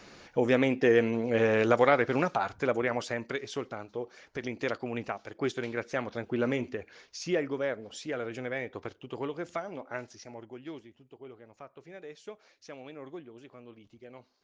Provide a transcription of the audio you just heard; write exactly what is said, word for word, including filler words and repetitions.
ovviamente mh, eh, lavorare per una parte, lavoriamo sempre e soltanto per l'intera comunità. Per questo ringraziamo tranquillamente sia il governo sia la Regione Veneto per tutto quello che fanno, anzi siamo orgogliosi di tutto quello che hanno fatto fino adesso, siamo meno orgogliosi quando litigano.